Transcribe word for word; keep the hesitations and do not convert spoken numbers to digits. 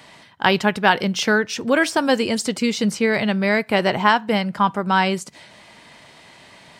Uh, you talked about in church. What are some of the institutions here in America that have been compromised